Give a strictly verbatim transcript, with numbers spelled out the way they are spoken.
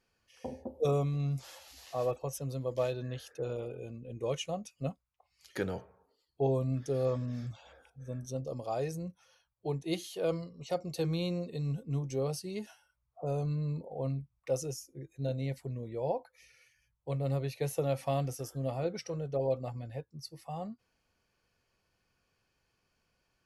Ähm, aber trotzdem sind wir beide nicht äh, in, in Deutschland, ne? Genau. Und ähm, sind, sind am Reisen. Und ich, ähm, ich habe einen Termin in New Jersey, ähm, und das ist in der Nähe von New York. Und dann habe ich gestern erfahren, dass das nur eine halbe Stunde dauert, nach Manhattan zu fahren.